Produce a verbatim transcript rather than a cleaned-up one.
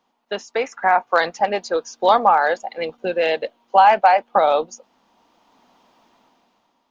The spacecraft were intended to explore Mars and included flyby probes,